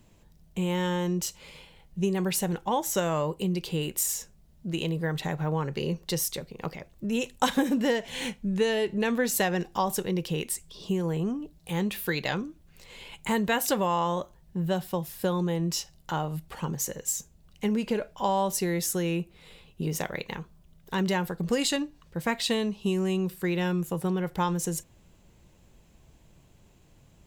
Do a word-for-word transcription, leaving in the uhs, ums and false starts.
And the number seven also indicates the Enneagram type I want to be. Just joking. Okay. The, the, the number seven also indicates healing and freedom. And best of all, the fulfillment of promises. And we could all seriously use that right now. I'm down for completion, perfection, healing, freedom, fulfillment of promises.